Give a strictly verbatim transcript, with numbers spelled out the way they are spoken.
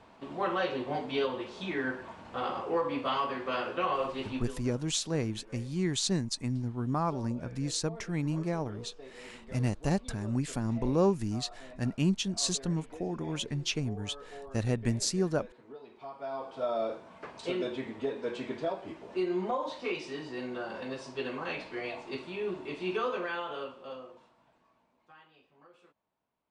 more likely won't be able to hear uh, or be bothered by the dogs if you... With the other slaves a year since in the remodeling of these subterranean galleries, and at that time we found below these an ancient system of corridors and chambers that had been sealed up. Really pop out uh, so in, that you could get that you could tell people. In most cases, and uh, and this has been in my experience, if you if you go the route of, of